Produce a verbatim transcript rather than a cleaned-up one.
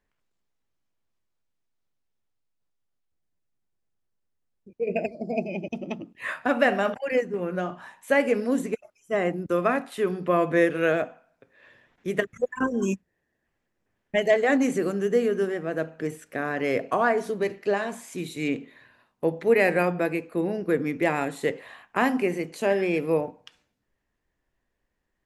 Vabbè, ma pure tu, no? Sai che musica mi sento? Vacci un po' per italiani. Ma italiani, secondo te io dove vado a pescare? O ai super classici oppure a roba che comunque mi piace, anche se c'avevo